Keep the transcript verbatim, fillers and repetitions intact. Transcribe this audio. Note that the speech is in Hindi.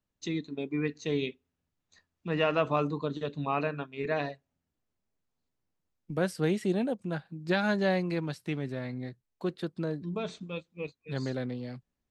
चाहिए तुम्हें भी वेज चाहिए। ना ज्यादा फालतू खर्चा तुम्हारा है, ना मेरा है। बस वही सीन है ना अपना, जहाँ जाएंगे मस्ती में जाएंगे, कुछ उतना बस बस बस बस। झमेला नहीं है।